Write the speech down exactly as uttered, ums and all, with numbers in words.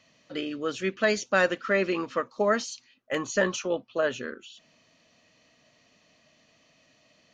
was replaced by the craving for coarse and sensual pleasures.